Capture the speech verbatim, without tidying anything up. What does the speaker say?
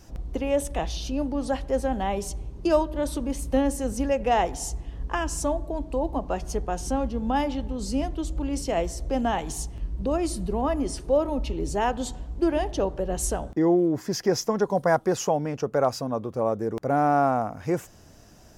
três cachimbos artesanais e outras substâncias ilegais. A ação contou com a participação de mais de duzentos policiais penais. Dois drones foram utilizados durante a operação. Eu fiz questão de acompanhar pessoalmente a operação na Dutra Ladeiro para